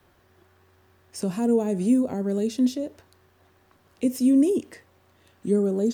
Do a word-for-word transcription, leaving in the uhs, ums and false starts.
So how do I view our relationship? It's unique. Your relationship